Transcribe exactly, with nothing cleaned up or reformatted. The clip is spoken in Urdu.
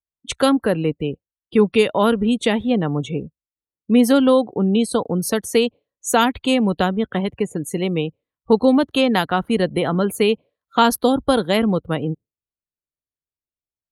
کچھ کم کر لیتے کیونکہ اور بھی چاہیے نا مجھے۔ میزو لوگ انیس سو انسٹھ سے ساٹھ کے مطابق قحط کے سلسلے میں حکومت کے ناکافی رد عمل سے خاص طور پر غیر مطمئن